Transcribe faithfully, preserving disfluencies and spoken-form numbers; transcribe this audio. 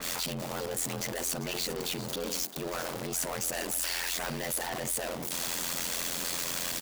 watching or listening to this, so make sure that you get your resources from this episode.